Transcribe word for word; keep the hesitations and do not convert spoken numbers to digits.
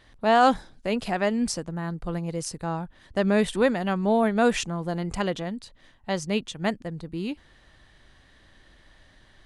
"Well, thank heaven," said the man, pulling at his cigar, "that most women are more emotional than intelligent, as nature meant them to be."